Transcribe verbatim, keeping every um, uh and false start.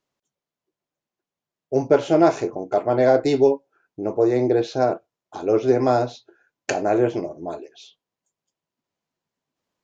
Un personaje con karma negativo no podía ingresar a los demás canales normales.